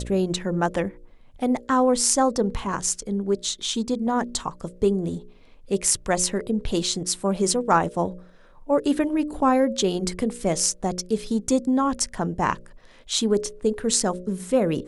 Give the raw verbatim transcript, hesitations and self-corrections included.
restrained her mother. An hour seldom passed in which she did not talk of Bingley, express her impatience for his arrival, or even require Jane to confess that if he did not come back, she would think herself very